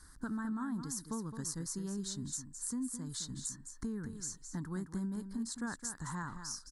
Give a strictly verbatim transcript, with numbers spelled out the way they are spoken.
But my mind is full of associations, sensations, theories, and with them it constructs the house.